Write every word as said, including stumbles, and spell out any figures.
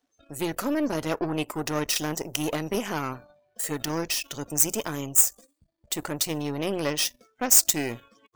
Willkommen bei der Unico Deutschland GmbH. Für Deutsch drücken Sie die eins. To continue in English, press two.